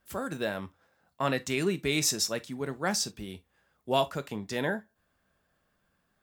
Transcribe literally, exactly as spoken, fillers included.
refer to them on a daily basis like you would a recipe while cooking dinner,